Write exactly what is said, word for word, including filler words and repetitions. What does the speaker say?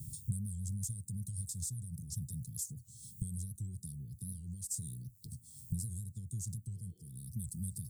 niin meillä on semmoinen seitsemän kahdeksan sadan prosentin kasvu viimeiseen kuuteen vuoteen ja on vasta siivattu. Niin se kertoo kyllä sitä potentiaalia, että mikä,